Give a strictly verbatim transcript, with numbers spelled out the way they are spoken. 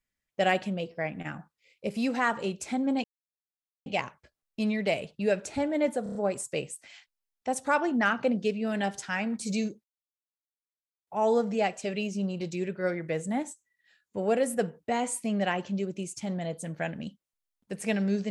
that I can make right now. If you have a ten minute gap in your day, you have ten minutes of white space, that's probably not going to give you enough time to do all of the activities you need to do to grow your business. But what is the best thing that I can do with these ten minutes in front of me that's going to move the